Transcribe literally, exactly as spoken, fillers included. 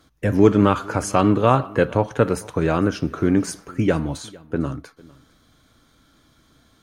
Er wurde nach Kassandra, der Tochter des trojanischen Königs Priamos, benannt.